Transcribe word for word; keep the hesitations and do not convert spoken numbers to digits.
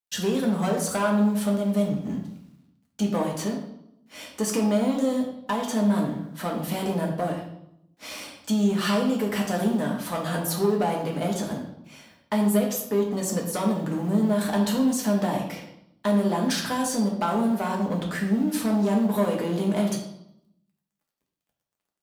schweren Holzrahmen von den Wänden. Die Beute? Das Gemälde Alter Mann von Ferdinand Boll. Die Heilige Katharina von Hans Holbein dem Älteren. Ein Selbstbildnis mit Sonnenblume nach Antonis van Dyck. Eine Landstraße mit Bauernwagen und Kühen von Jan Bruegel dem Älteren.